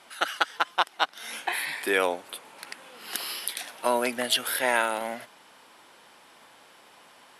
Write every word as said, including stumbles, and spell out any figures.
Deelt. Oh, ik ben zo geil.